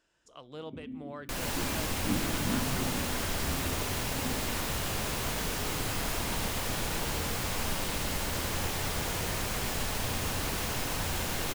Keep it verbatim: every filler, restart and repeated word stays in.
a little bit more.